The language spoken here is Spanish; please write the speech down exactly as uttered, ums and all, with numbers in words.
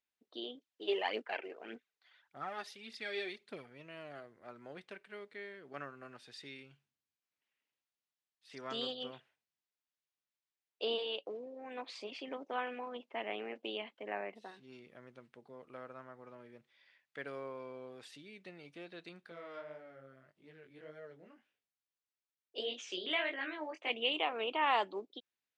aquí y Eladio Carrión. Ah, sí, sí había visto. Viene a- al Movistar, creo que. Bueno, no, no sé si, si van los Sí, dos. eh, uh, no sé si los dos al Movistar, ahí me pillaste, la verdad. Sí, a mí tampoco, la verdad me acuerdo muy bien. Pero sí, ten- ¿qué te tinca ir, ir a ver alguno? Eh, sí, la verdad me gustaría ir a ver a Duki.